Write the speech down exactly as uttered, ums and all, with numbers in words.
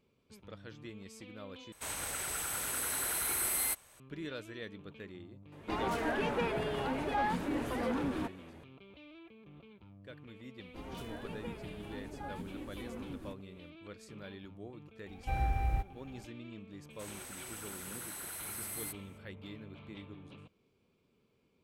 Прохождение сигнала через... При разряде батареи. Как мы видим, шумоподавитель является довольно полезным дополнением в арсенале любого гитариста. Он незаменим для исполнителей тяжелой музыки с использованием хайгейновых перегрузов.